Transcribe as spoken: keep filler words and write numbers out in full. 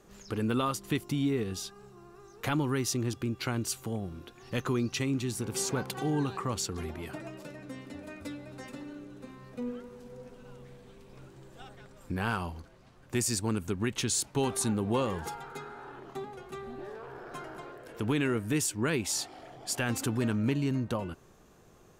But in the last fifty years, camel racing has been transformed, echoing changes that have swept all across Arabia. Now, this is one of the richest sports in the world. The winner of this race stands to win a million dollars.